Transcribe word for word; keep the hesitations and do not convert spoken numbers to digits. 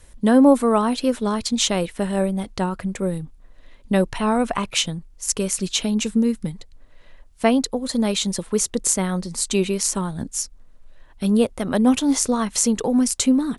No more variety of light and shade for her in that darkened room. No power of action, scarcely change of movement. Faint alternations of whispered sound and studious silence. And yet that monotonous life seemed almost too much.